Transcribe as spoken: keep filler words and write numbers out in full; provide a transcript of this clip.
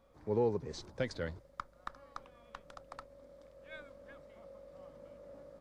Well, all the best. Thanks, Terry.